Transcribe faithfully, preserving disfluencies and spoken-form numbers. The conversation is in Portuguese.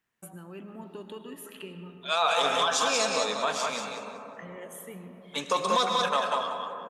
Não, ele montou todo o esquema. Ah, eu imagino, eu imagino. É, sim. Tem toda uma... Não,